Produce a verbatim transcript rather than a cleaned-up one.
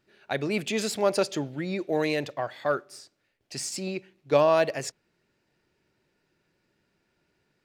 I believe Jesus wants us to reorient our hearts, to see God as